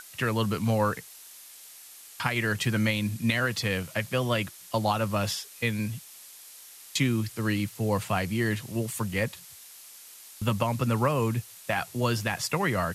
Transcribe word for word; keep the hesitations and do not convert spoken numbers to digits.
a little bit more tighter to the main narrative, I feel like a lot of us in two, three, four, five years will forget the bump in the road that was that story arc.